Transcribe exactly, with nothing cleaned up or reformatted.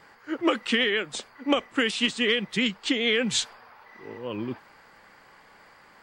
My kids, my precious antique kids. Oh, look.